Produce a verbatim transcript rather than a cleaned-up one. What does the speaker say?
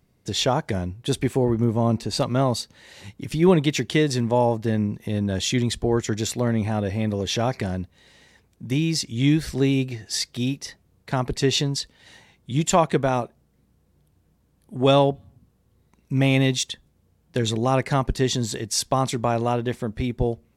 the shotgun, just before we move on to something else, if you want to get your kids involved in, in uh, shooting sports or just learning how to handle a shotgun, these youth league skeet competitions, you talk about well managed. There's a lot of competitions. It's sponsored by a lot of different people.